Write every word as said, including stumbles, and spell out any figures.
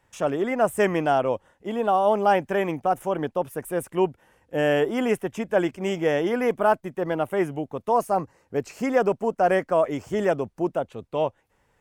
šali ili na seminaru, ili na online trening platformi Top Success Club, e, ili ste čitali knjige, ili pratite me na Facebooku, to sam već hiljadu puta rekao i hiljadu puta ću to